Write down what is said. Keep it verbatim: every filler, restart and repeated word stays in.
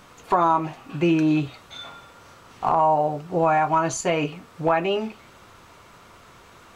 from the, oh boy, I want to say wedding